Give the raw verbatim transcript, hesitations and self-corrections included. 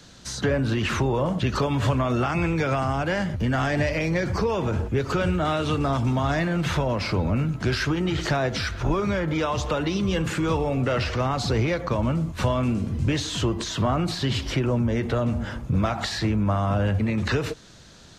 Stellen Sie sich vor, Sie kommen von einer langen Gerade in eine enge Kurve. Wir können also nach meinen Forschungen Geschwindigkeitssprünge, die aus der Linienführung der Straße herkommen, von bis zu zwanzig Kilometern maximal in den Griff.